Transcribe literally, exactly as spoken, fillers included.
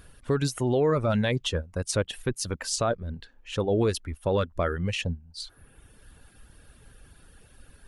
For it is the law of our nature that such fits of excitement shall always be followed by remissions.